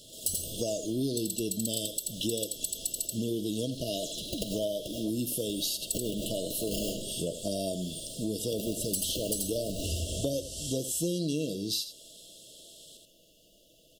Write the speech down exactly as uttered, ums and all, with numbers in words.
that really did not get near the impact that we faced here in California, yep. um, with everything shutting down. But the thing is,